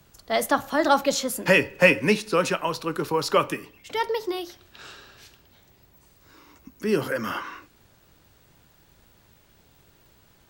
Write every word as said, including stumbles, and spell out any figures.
Da ist doch voll drauf geschissen. Hey, hey, nicht solche Ausdrücke vor Scotty. Stört mich nicht. Wie auch immer.